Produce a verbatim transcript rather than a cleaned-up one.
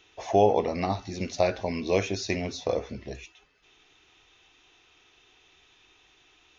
vor oder nach diesem Zeitraum solche Singles veröffentlicht.